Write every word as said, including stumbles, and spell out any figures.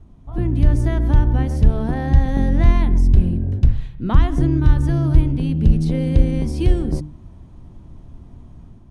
Opened yourself up, I saw a landscape. Miles and miles of windy beaches.